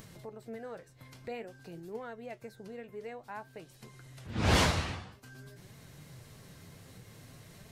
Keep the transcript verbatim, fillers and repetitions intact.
por los menores, pero que no había que subir el video a Facebook.